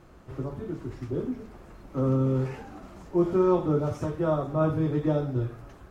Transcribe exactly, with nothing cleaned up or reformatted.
Je vais me présenter parce que je suis belge, euh, auteur de la saga Mahavir Egan